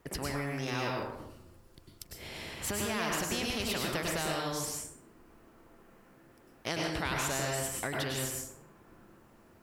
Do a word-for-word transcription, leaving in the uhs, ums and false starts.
It's wearing me out. So yeah, so being patient with ourselves and the process are just